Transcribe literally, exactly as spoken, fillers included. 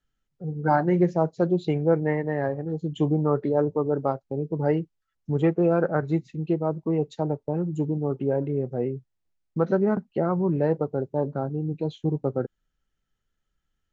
गाने के साथ साथ जो सिंगर नए नए आए हैं ना, जैसे जुबिन नौटियाल को अगर बात करें तो भाई मुझे तो यार अरिजीत सिंह के बाद कोई अच्छा लगता है तो जुबिन नौटियाल ही है भाई। मतलब यार क्या वो लय पकड़ता है गाने में, क्या सुर पकड़ता